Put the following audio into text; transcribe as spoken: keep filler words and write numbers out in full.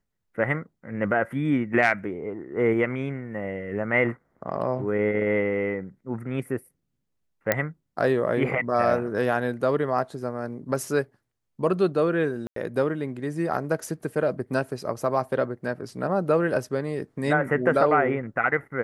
فاهم ان بقى في لعب آه، يمين آه، لامال اه. و... وفينيسيوس، فاهم. ايوه في ايوه بقى، حته. يعني الدوري ما عادش زمان بس. برضو الدوري الدوري الانجليزي عندك ست فرق بتنافس او سبع فرق بتنافس، انما الدوري الاسباني لا اتنين ستة سبعة ولو. ايه، انت عارف